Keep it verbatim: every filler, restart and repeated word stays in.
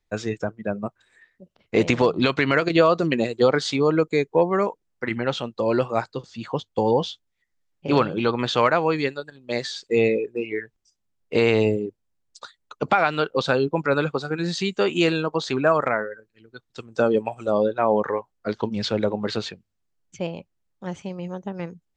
así estás mirando. Eh, tipo, Sí. lo primero que yo hago también es, yo recibo lo que cobro, primero son todos los gastos fijos, todos, y bueno, y Sí. lo que me sobra voy viendo en el mes eh, de ir eh, pagando, o sea, ir comprando las cosas que necesito y en lo posible ahorrar, ¿verdad? Que es lo que justamente habíamos hablado del ahorro al comienzo de la conversación. Sí, así mismo también.